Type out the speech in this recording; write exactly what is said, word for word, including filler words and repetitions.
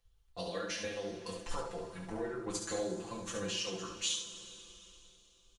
A large mantle of purple embroidered with gold hung from his shoulders.